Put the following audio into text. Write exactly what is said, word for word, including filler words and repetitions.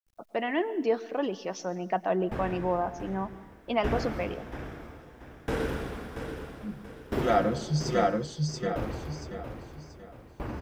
pero no en un dios religioso, ni católico, ni Buda, sino en algo superior. Claro, sí, claro, sí, claro, sí, claro.